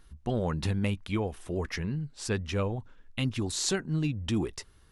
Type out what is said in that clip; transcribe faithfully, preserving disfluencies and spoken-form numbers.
"Born to make your fortune," said Joe, "and you'll certainly do it.